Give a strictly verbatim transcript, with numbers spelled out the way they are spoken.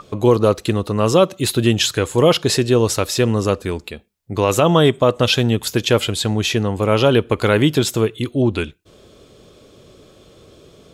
гордо откинута назад, и студенческая фуражка сидела совсем на затылке. Глаза мои по отношению к встречавшимся мужчинам выражали покровительство и удаль.